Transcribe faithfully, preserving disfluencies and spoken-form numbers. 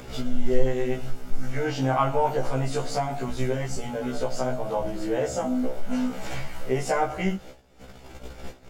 qui est lieu généralement quatre années sur cinq aux U S et une année sur cinq en dehors des U S. Et c'est un prix